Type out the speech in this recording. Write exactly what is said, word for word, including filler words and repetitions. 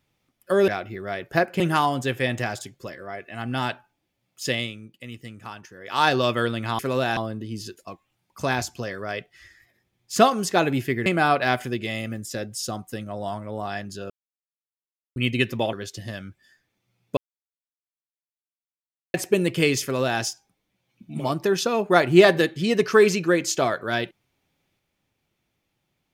early out here, right? Pep King Haaland's a fantastic player, right? And I'm not saying anything contrary. I love Erling Haaland. For the Haaland, he's a class player, right? Something's got to be figured. He came out after the game and said something along the lines of, we need to get the ball to him. But that's been the case for the last month or so, right? He had the he had the crazy great start, right?